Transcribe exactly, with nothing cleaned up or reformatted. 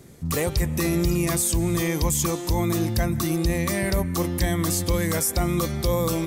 Creo que tenías un negocio con el cantinero, porque me estoy gastando todo